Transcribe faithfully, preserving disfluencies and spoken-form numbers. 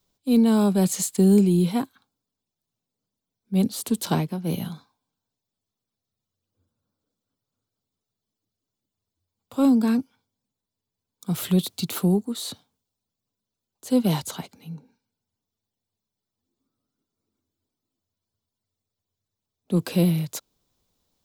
end at være til stede lige her, mens du trækker vejret. Prøv en gang at flytte dit fokus til vejrtrækningen. Du kan